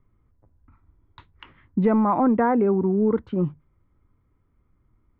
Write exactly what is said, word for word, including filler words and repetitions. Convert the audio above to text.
Jemma on nda lewru wurti.